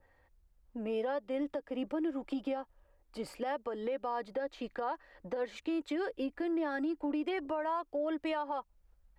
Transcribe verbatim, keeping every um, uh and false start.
मेरा दिल तकरीबन रुकी गेआ जिसलै बल्लेबाज दा छीका दर्शकें च इक ञ्याणी कुड़ी दे बड़ा कोल पेआ हा।